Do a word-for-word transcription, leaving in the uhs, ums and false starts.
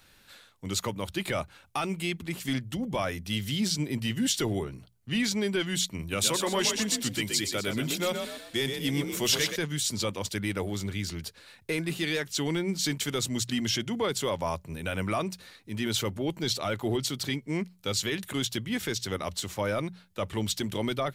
Und es kommt noch dicker. Angeblich will Dubai die Wiesn in die Wüste holen. Wiesn in der Wüsten. Ja, sag einmal, spinnst du, denkt sich da der Münchner, während ihm vor Schreck der Wüstensand aus den Lederhosen rieselt. Ähnliche Reaktionen sind für das muslimische Dubai zu erwarten. In einem Land, in dem es verboten ist, Alkohol zu trinken, das weltgrößte Bierfestival abzufeiern, da plumpst dem Dromedar